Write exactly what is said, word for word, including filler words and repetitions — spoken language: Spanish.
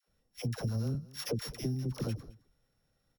En Canadá se extiende por el